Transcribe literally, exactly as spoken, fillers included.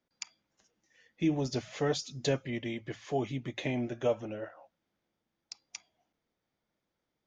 He was the first deputy before he became the governor.